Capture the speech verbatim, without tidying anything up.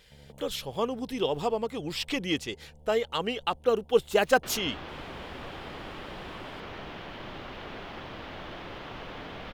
আপনার সহানুভূতির অভাব আমাকে উস্কে দিয়েছে, তাই আমি আপনার উপর চেঁচাচ্ছি।